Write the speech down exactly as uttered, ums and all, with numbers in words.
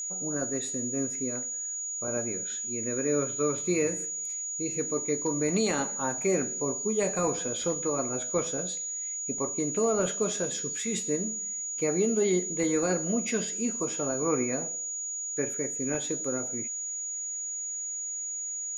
una descendencia para Dios. Y en Hebreos dos diez dice, porque convenía a aquel por cuya causa son todas las cosas, y por quien todas las cosas subsisten, que habiendo de llevar muchos hijos a la gloria, perfeccionarse por aflicción.